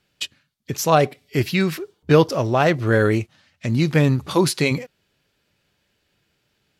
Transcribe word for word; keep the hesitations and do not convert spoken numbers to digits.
It's like if you've built a library and you've been posting